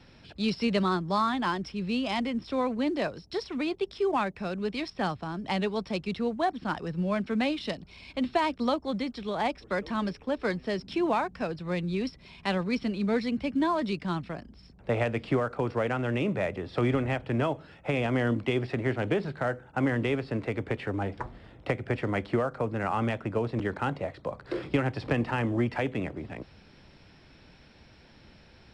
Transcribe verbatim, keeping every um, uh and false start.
You see them online, on T V, and in store windows. Just read the Q R code with your cell phone, and it will take you to a website with more information. In fact, local digital expert Thomas Clifford says Q R codes were in use at a recent emerging technology conference. They had the Q R codes right on their name badges, so you don't have to know, hey, I'm Aaron Davison, here's my business card. I'm Aaron Davison, take a picture of my take a picture of my Q R code, then it automatically goes into your contacts book. You don't have to spend time retyping everything.